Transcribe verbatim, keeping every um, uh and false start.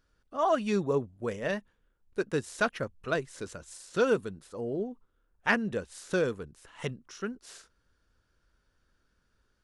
Are you aware that there's such a place as a servants' hall and a servants' entrance?"